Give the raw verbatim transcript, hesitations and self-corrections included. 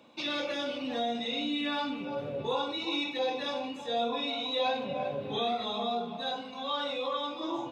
هنيا وميتة سويا ومردا غير